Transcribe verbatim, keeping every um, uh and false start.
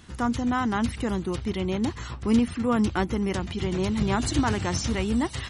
tantana na ny fitoeran-doam-pirenena hoy ny filohan'ny antany meram-pirenena ny antso ny malagasy irahina